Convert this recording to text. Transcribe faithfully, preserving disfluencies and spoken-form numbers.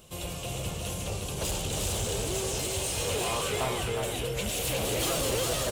Makan